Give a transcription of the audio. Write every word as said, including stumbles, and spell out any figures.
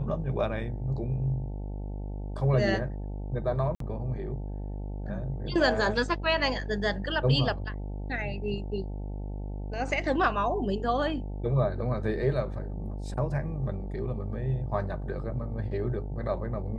lắm, nhưng bà này nó cũng không là yeah. gì hết, người ta nói mình cũng không hiểu. À, nhưng dần dần nó sẽ quen anh ạ, dần dần cứ lặp đi lặp lại này thì thì nó sẽ thấm vào máu của mình thôi. Đúng rồi, đúng rồi, thì ý là phải sáu tháng mình kiểu là mình mới hòa nhập được, mình mới hiểu được, bắt đầu bắt đầu